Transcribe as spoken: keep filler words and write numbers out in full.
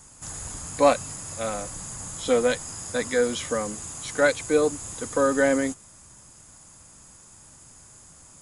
But uh, so that that goes from scratch build to programming.